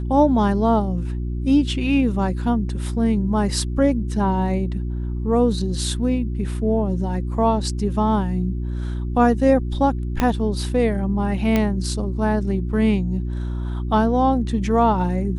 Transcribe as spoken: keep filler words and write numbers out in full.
O my love, each eve I come to fling my sprig-tide roses sweet before thy cross divine. By their plucked petals fair my hands so gladly bring, I long to dry